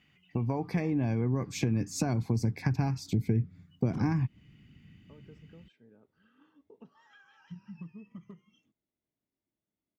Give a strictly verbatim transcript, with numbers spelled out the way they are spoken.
The volcano eruption itself was a catastrophe, but ah. Oh, it doesn't go straight up.